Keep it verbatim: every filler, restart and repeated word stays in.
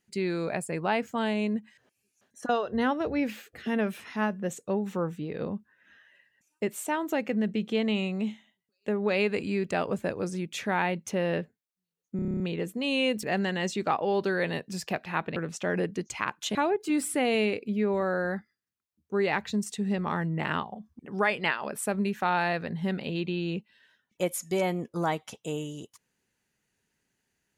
do S A Lifeline. So now that we've kind of had this overview, it sounds like in the beginning, the way that you dealt with it was you tried to meet his needs. And then as you got older and it just kept happening, sort of started detaching. How would you say your reactions to him are now, right now at seventy-five and him eighty? It's been like a